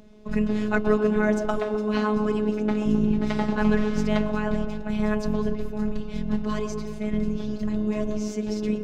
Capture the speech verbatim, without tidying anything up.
Our broken hearts, oh, how witty we can be. I'm learning to stand quietly, my hands folded before me, my body's too thin, and in the heat I wear these city streets.